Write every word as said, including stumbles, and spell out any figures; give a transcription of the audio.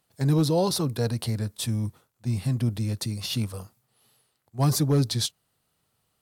and it was also dedicated to the Hindu deity Shiva. Once it was destroyed,